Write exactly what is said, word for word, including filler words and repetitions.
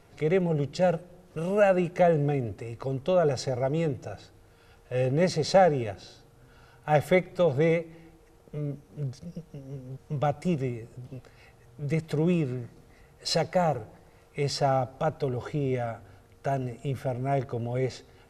Queremos luchar radicalmente y con todas las herramientas eh, necesarias a efectos de mm, batir, destruir, sacar esa patología tan infernal como es